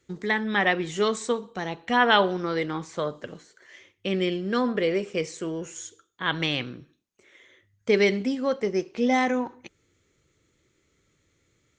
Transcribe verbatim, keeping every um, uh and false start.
un plan maravilloso para cada uno de nosotros. En el nombre de Jesús, amén. Te bendigo, te declaro